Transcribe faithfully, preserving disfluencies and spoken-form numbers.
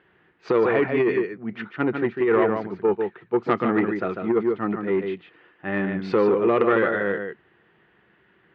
So how do you, we're trying to treat theatre almost like a book. The book's not going to read itself. You have to turn the page. And um, so a lot of our, our